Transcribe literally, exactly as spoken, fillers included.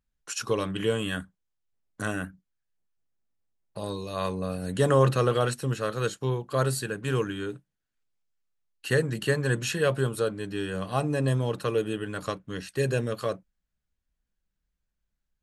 Küçük olan biliyorsun ya. He. Allah Allah. Gene ortalığı karıştırmış arkadaş. Bu karısıyla bir oluyor. Kendi kendine bir şey yapıyorum zannediyor ya. Annene mi ortalığı birbirine katmış? Dedeme kat.